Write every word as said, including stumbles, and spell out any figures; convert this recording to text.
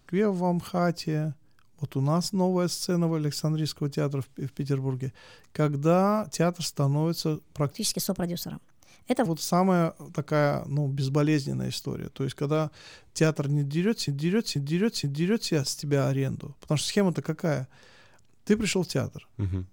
в Амхате, вот у нас новая сцена в Александрийского театра в, в Петербурге, когда театр становится практически сопродюсером. Это вот самая такая, ну, безболезненная история. То есть, когда театр не дерет, не дерет, не дерет, не дерет с тебя аренду. Потому что схема-то какая? Ты пришел в театр. Uh-huh.